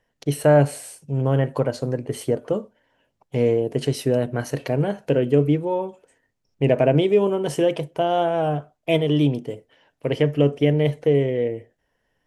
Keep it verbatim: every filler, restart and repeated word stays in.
Quizás no en el corazón del desierto. Eh, de hecho, hay ciudades más cercanas, pero yo vivo, mira, para mí vivo en una ciudad que está en el límite. Por ejemplo, tiene este